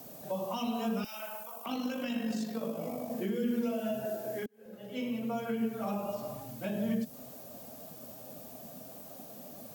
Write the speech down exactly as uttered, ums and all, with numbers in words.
For alle, for alle mennesker. Du, ingen var utelatt, men du